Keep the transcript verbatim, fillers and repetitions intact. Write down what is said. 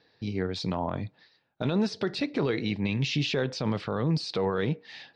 years now. And on this particular evening, she shared some of her own story.